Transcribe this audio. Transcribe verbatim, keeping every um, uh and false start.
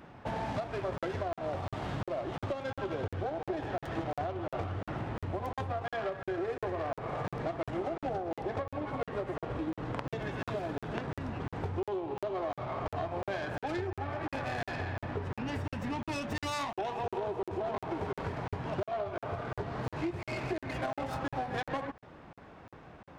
なっていますが、今あのほらインターネットでホームページなんていうのがあるじゃないですか。この方ね、だってエイトからなんか日本も原爆を持つべきだとかっていうメールしてじゃないですね。そうだからあのね、そういう絡みでね、みんな地元うちのそうそうそうそうそうなんですよ。だからね、気に入って見直しても原爆